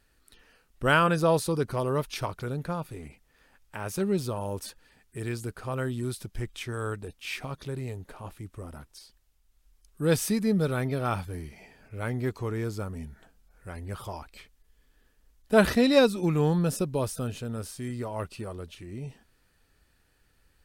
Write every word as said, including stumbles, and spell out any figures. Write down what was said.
Brown is also the color of chocolate and coffee. As a result, it is the color used to picture the chocolatey and coffee products. رسیدیم به رنگ قهوه‌ای، رنگ کره زمین، رنگ خاک. در خیلی از علوم مثل باستانشناسی یا آرکیولوژی